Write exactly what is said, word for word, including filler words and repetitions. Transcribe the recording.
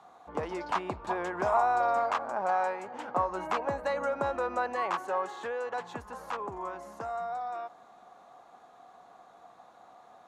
Yeah, you keep it right. All those demons, they remember my name. So should I choose to suicide?